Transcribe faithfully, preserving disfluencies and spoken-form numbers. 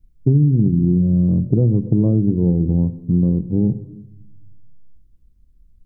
Değil ya. Biraz hatırlar gibi oldum aslında. Bu